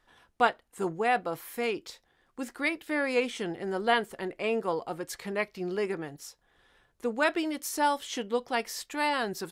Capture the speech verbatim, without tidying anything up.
but the web of fate, with great variation in the length and angle of its connecting ligaments. The webbing itself should look like strands of